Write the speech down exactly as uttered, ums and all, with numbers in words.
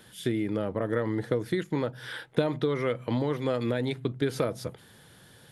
и на программу Михаила Фишмана, там тоже можно на них подписаться.